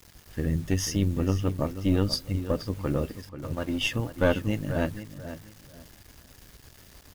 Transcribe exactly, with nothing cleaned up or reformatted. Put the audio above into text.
Diferentes símbolos repartidos en cuatro colores: amarillo, verde y naranja.